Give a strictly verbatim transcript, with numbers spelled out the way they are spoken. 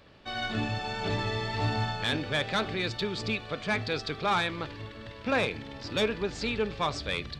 And where country is too steep for tractors to climb, plains loaded with seed and phosphate